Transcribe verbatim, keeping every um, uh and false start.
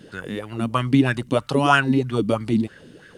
una bambina di quattro anni, due bambini